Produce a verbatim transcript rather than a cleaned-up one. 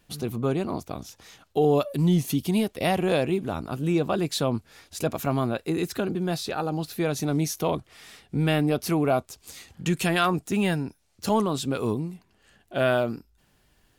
måste det få börja någonstans. Och nyfikenhet är rörig ibland. Att leva liksom, släppa fram andra. It's gonna be messy, alla måste få göra sina misstag. Men jag tror att du kan ju antingen ta någon som är ung, uh,